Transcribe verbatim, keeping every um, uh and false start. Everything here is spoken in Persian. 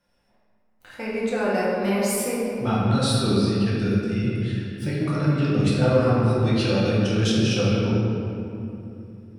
خیلی جالب، مرسی. ممنون از توضیحی که دادی. فکر میکنم یه نکته رو هم خوبه که حالا اینجا بهش اشاره بکنیم.